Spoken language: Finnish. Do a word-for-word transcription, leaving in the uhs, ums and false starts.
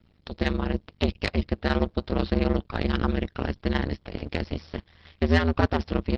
toteamaan, että ehkä, ehkä tämä lopputulos ei ollutkaan ihan amerikkalaisten äänestäjien käsissä. Ja sehän on katastrofi,